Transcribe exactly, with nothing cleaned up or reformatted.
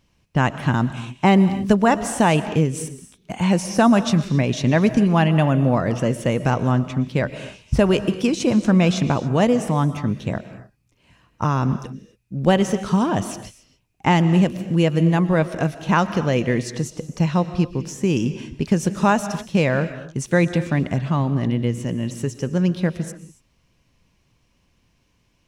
dot com. And the website is has so much information, everything you want to know and more, as I say, about long-term care. So it, it gives you information about what is long-term care, um, what does it cost, and we have we have a number of, of calculators just to, to help people see, because the cost of care is very different at home than it is in an assisted living care facility.